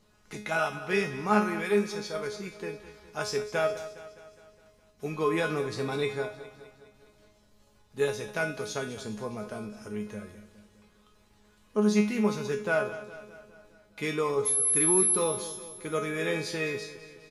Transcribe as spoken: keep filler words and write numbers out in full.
que cada vez más riverenses se resisten a aceptar un gobierno que se maneja desde hace tantos años en forma tan arbitraria. Nos resistimos a aceptar que los tributos que los riverenses